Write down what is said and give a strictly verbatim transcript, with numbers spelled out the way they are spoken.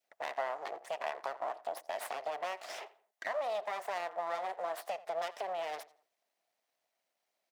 meg a kívántott hortosztásságával, ami igazából most itt nekem ilyen